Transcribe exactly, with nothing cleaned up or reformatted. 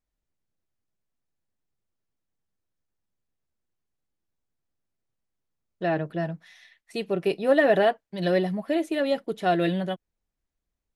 Claro, claro. Sí, porque yo la verdad, lo de las mujeres sí lo había escuchado, lo del